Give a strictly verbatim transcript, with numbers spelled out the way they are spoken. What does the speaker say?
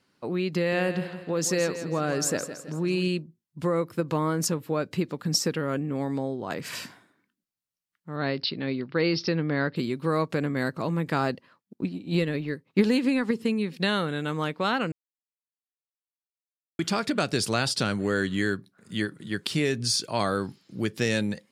we did was it was that we broke the bonds of what people consider a normal life. All right. You know, you're raised in America. You grow up in America. Oh, my God. You know, you're you're leaving everything you've known. And I'm like, well, I don't know. We talked about this last time where your your your kids are within